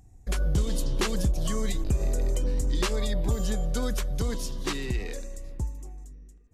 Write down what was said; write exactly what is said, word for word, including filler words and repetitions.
Дуть будет Юрий, Юрий будет дуть, дуть, yeah.